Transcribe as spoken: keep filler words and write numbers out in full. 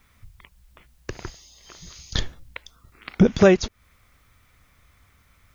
Plates